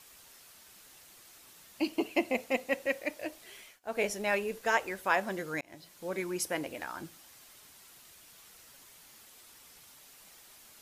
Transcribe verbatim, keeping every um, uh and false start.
Okay, so now you've got your five hundred grand. What are we spending it on?